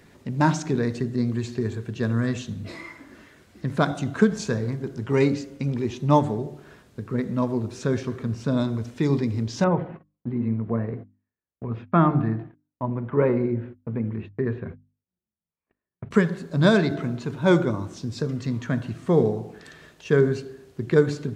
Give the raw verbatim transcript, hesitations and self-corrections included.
emasculated the English theatre for generations. In fact, you could say that the great English novel, the great novel of social concern with Fielding himself leading the way, was founded on the grave of English theatre. A print, an early print of Hogarth's in seventeen twenty-four shows the ghost of